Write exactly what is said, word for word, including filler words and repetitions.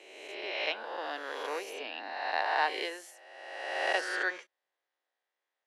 is a strength.